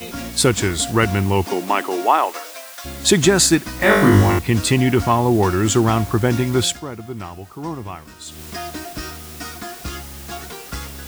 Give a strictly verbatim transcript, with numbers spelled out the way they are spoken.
such as Redmond local Michael Wilder, suggests that everyone continue to follow orders around preventing the spread of the novel coronavirus.